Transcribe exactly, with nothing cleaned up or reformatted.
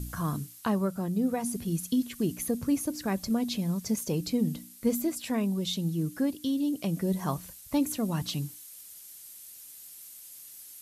com. I work on new recipes each week, so please subscribe to my channel to stay tuned. This is Trang wishing you good eating and good health. Thanks for watching.